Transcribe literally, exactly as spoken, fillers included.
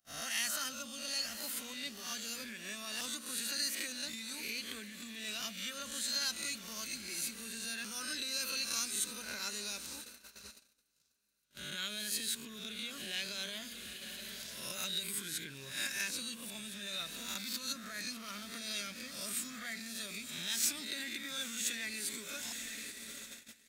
ऐसा हल्का फुल्का लाइक आपको फोन में बहुत जगह पे मिलने वाला है। और जो प्रोसेसर है इसके अंदर एट ट्वेंटी टू मिलेगा। अब ये वाला प्रोसेसर आपको एक बहुत ही बेसिक प्रोसेसर है, नॉर्मल डेली लाइफ वाले काम इसके ऊपर करा देगा आपको। ना मैंने से स्क्रोल ऊपर किया, लैग आ रहा है और अब जाके फुल स्क्रीन हुआ, ऐसा कुछ परफॉर्मेंस मिलेगा आपको। अभी थोड़ा सा ब्राइटनेस बढ़ाना पड़ेगा यहाँ पे और फुल ब्राइटनेस है, अभी मैक्सिमम टेन एटी पी वाले वीडियो चल जाएंगे इसके ऊपर।